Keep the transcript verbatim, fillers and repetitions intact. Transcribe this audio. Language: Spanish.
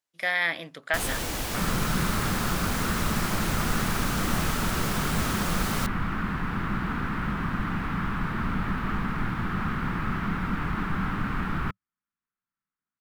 Ca en tu casa?